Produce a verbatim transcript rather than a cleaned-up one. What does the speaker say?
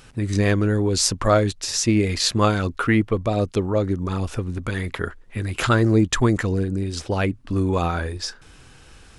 The examiner was surprised to see a smile creep about the rugged mouth of the banker, and a kindly twinkle in his light blue eyes.